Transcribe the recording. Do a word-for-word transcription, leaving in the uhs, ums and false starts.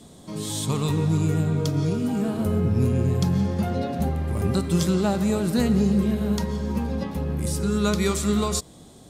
Solo mía, mía, mía, cuando tus labios de niña, mis labios los